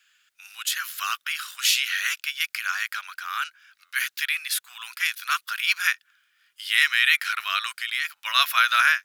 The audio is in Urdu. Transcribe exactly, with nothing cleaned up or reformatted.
مجھے واقعی خوشی ہے کہ یہ کرائے کا مکان بہترین اسکولوں کے اتنا قریب ہے۔ یہ میرے گھر والوں کے لیے ایک بڑا فائدہ ہے۔